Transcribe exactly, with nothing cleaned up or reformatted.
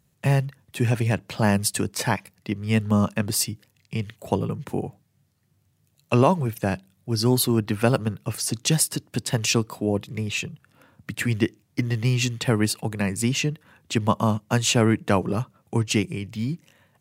and to having had plans to attack the Myanmar embassy in Kuala Lumpur. Along with that was also a development of suggested potential coordination between the Indonesian terrorist organisation Jemaah Ansharut Daulah or J A D